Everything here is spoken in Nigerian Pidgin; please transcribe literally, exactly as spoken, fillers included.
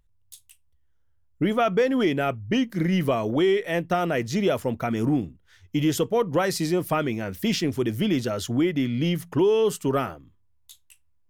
River Benue na big river wey enter Nigeria from Cameroon. E dey support dry season farming and fishing for the villagers wey dey live close to am.